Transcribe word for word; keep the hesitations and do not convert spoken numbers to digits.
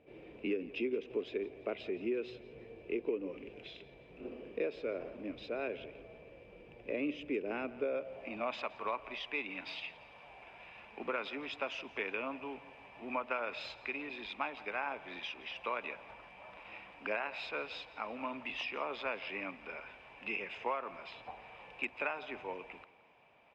e antigas parcerias econômicas. Essa mensagem é inspirada em nossa própria experiência. O Brasil está superando uma das crises mais graves de sua história, graças a uma ambiciosa agenda de reformas que traz de volta